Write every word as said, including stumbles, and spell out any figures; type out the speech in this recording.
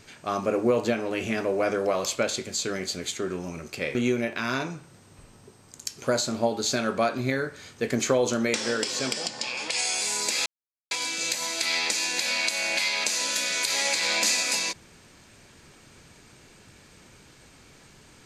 um, but it will generally handle weather well, especially considering it's an extruded aluminum case. The unit on, press and hold the center button here. The controls are made very simple.